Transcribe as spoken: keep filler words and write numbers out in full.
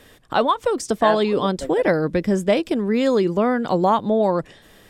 I want folks to follow Absolutely. you on Twitter because they can really learn a lot more